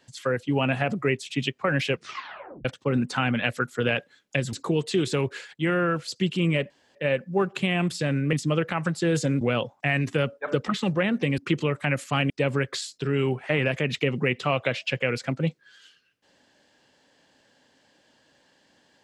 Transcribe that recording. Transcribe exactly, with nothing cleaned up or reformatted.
It's for if you want to have a great strategic partnership, you have to put in the time and effort for that as it's cool too. So you're speaking at at WordCamps and maybe some other conferences and well. And the, yep. the personal brand thing is people are kind of finding Devrix through, hey, that guy just gave a great talk. I should check out his company.